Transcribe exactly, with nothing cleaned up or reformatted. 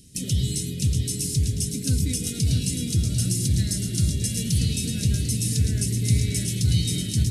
Because we want to launch new products and uh, we've been sitting behind our computer every day and like